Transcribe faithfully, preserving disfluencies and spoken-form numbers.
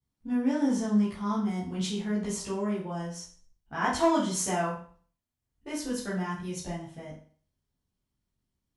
Marilla's only comment when she heard the story was, "I told you so." This was for Matthew's benefit.